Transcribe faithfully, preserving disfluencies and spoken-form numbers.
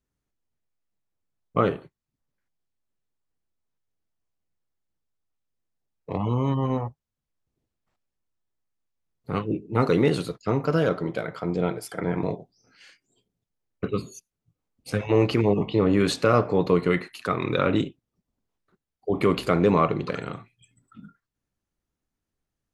はい。ああ、ななんかイメージと短科大学みたいな感じなんですかね、もう。専門機能機能を有した高等教育機関であり、公共機関でもあるみたいな。